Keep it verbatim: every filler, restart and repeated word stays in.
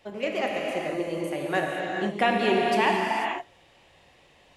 Olvídate hasta que se termine de esa llamada. En cambio, en chat